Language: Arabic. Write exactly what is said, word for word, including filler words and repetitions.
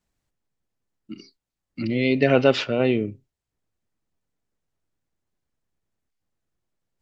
هي دي هدفها، أيوة.